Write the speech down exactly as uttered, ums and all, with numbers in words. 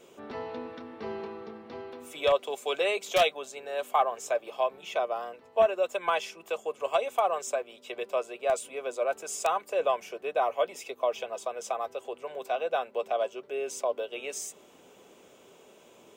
فیات و فولکس جایگزین فرانسوی ها می شوند. واردات مشروط خودروهای فرانسوی که به تازگی از سوی وزارت سمت اعلام شده در حالی است که کارشناسان صنعت خودرو معتقدند با توجه به سابقه س...